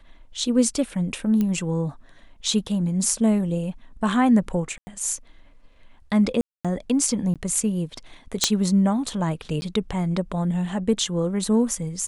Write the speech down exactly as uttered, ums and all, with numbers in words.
She was different from usual. She came in slowly, behind the portress, and Isabel instantly perceived that she was not likely to depend upon her habitual resources.